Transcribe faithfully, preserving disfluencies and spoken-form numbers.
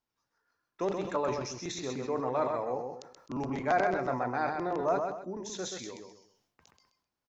Tot i que la justícia li dóna la raó, l'obligaren a demanar-ne la concessió.